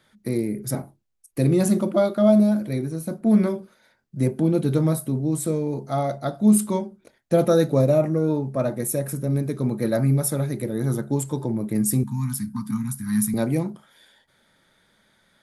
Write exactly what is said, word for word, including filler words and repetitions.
Eh, o sea, terminas en Copacabana, regresas a Puno, de Puno te tomas tu buzo a, a Cusco, trata de cuadrarlo para que sea exactamente como que las mismas horas de que regresas a Cusco, como que en cinco horas, en cuatro horas te vayas en avión.